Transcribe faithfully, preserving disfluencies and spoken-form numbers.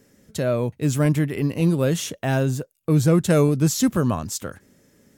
Ozoto is rendered in English as Ozoto the Super Monster.